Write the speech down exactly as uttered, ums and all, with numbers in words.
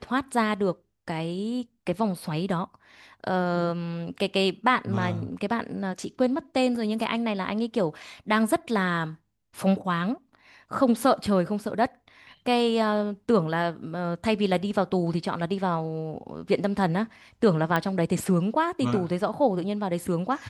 thoát ra được cái cái vòng xoáy đó. Ờ, cái cái bạn mà Vâng. cái bạn à, chị quên mất tên rồi, nhưng cái anh này là anh ấy kiểu đang rất là phóng khoáng, không sợ trời không sợ đất. Cái ờ, tưởng là ờ, thay vì là đi vào tù thì chọn là đi vào viện tâm thần á, tưởng là vào trong đấy thì sướng quá, đi tù Vâng. thấy rõ khổ tự nhiên vào đấy sướng quá.